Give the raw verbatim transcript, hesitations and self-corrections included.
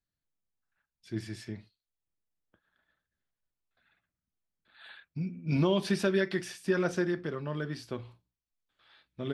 Sí, sí, sí. N- No, sí sabía que existía la serie, pero no la he visto. No